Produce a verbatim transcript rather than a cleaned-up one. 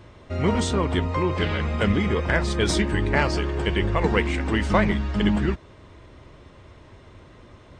Monosodium glutamate, amino acid, citric acid, and decoloration, refining, and pure.